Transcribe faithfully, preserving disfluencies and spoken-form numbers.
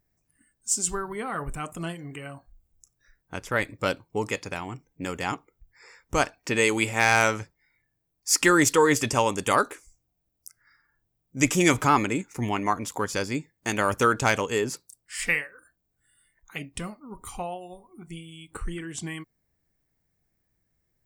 This is where we are without the Nightingale. That's right, but we'll get to that one, no doubt. But today we have Scary Stories to Tell in the Dark, The King of Comedy from one Martin Scorsese, and our third title is Cher. I don't recall the creator's name.